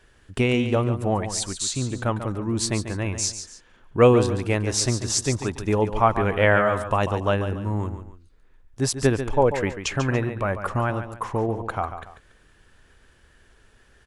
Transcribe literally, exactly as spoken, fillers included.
gay young voice, which seemed to come from the Rue Saint-Denis, rose and began to sing distinctly to the old popular air of By the Light of the Moon. This bit of poetry terminated by a cry like the crow of a cock.